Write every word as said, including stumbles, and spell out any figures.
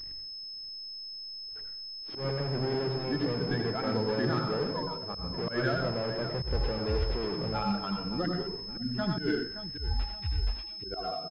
You can do it. You can do it. Without